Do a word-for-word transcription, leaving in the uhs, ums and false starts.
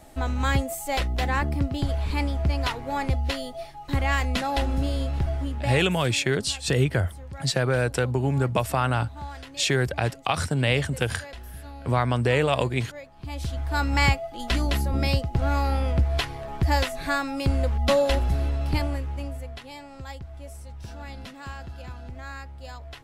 My mindset that I can be anything I wanna be, but I know me. Hele mooie shirts. Zeker. Ze hebben het uh, beroemde Bafana shirt uit achtennegentig, waar Mandela ook in...